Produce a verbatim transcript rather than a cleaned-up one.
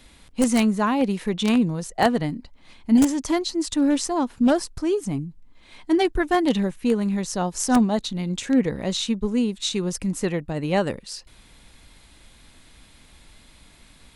His anxiety for Jane was evident, and his attentions to herself most pleasing, and they prevented her feeling herself so much an intruder as she believed she was considered by the others.